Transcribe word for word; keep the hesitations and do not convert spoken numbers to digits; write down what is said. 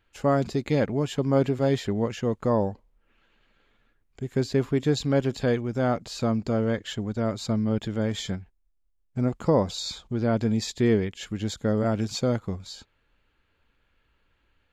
trying to get? What's your motivation? What's your goal? Because if we just meditate without some direction, without some motivation, and of course, without any steerage, we just go around in circles.